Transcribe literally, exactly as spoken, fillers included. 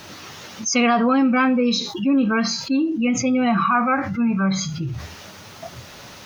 Se graduó en Brandeis University y enseñó en Harvard University.